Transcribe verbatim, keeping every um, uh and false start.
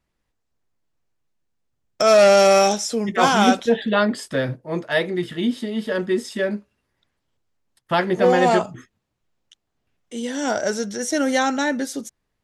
Äh, hast du ein Bin auch nicht der Bart? Schlankste und eigentlich rieche ich ein bisschen. Frag mich nach meinem Boah, Beruf. ja, also das ist ja nur Ja und Nein, bist du